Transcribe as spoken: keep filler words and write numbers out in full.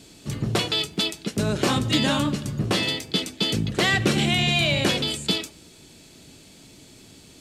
Humpty Dump, clap your hands.